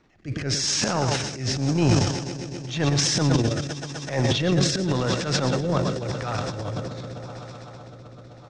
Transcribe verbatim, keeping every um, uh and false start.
Because self is me, Jim Cymbala, and Jim Cymbala doesn't want what God wants.